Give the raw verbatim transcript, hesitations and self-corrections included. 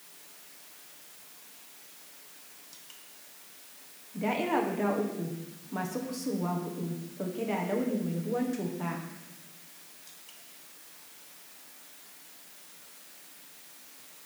Da'ira guda uku masu kusurwa hudu ɗauke da launi mai ruwan toka.